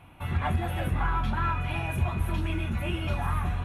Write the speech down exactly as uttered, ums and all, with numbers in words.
I just as wild, wild ass, fuck so many deals.